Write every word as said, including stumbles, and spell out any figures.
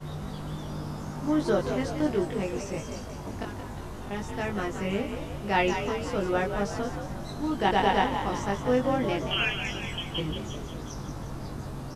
মোৰ যথেষ্ট দুখ লাগিছে। ৰাস্তাৰ মাজেৰে গাড়ীখন চলোৱাৰ পাছত মোৰ গাত সঁচাকৈ বৰ লেন